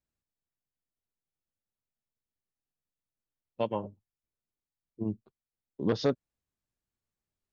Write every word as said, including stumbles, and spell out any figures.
طبعا. مم. بس